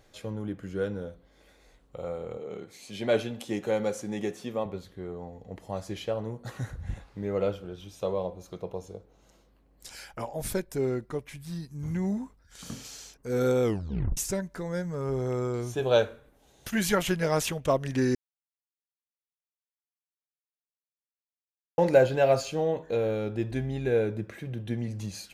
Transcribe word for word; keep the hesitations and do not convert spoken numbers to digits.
sur nous les plus jeunes, euh, j'imagine qu'il est quand même assez négative, hein, parce qu'on on prend assez cher nous. Mais voilà, je voulais juste savoir un peu ce que tu en pensais. Alors en fait, euh, quand tu dis nous, euh, il distingue quand même euh, C'est vrai. plusieurs générations parmi les... De la génération euh, des, deux mille, euh, des plus de deux mille dix.